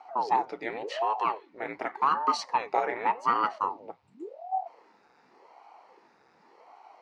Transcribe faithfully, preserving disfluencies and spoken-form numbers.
posato di omicidio, mentre Cobby scompare in mezzo alla folla.